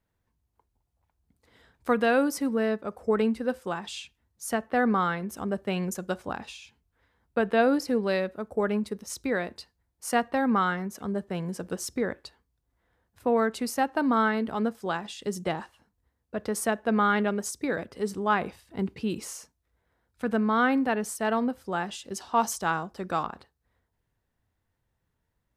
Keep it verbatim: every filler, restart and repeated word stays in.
For those who live according to the flesh set their minds on the things of the flesh, but those who live according to the Spirit set their minds on the things of the Spirit. For to set the mind on the flesh is death, but to set the mind on the Spirit is life and peace. For the mind that is set on the flesh is hostile to God.